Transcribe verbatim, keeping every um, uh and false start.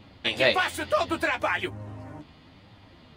Em que faço todo o trabalho.